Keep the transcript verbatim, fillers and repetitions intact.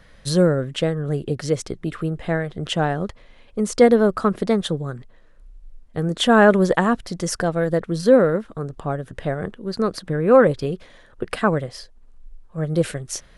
reserve generally existed between parent and child instead of a confidential one, and the child was apt to discover that reserve on the part of the parent was not superiority, but cowardice or indifference.